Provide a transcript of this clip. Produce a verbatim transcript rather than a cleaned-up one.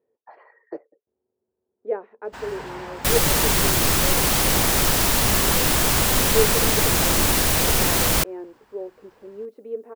Yeah, absolutely. You know, with the and will continue to be impacted.